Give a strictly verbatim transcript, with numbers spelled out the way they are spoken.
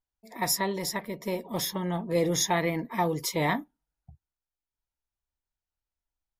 Azal dezakete ozono geruzaren ahultzea?